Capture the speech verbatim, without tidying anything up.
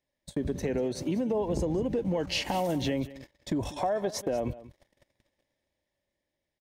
sweet potatoes, even though it was a little bit more challenging to harvest them,